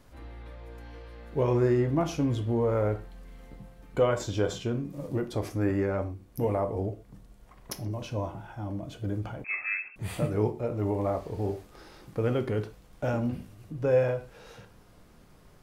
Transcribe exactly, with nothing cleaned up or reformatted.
Well, the mushrooms were Guy's suggestion, ripped off the um, Royal Albert Hall. I'm not sure how much of an impact at the, at the Royal Albert Hall, but they look good. Um, they're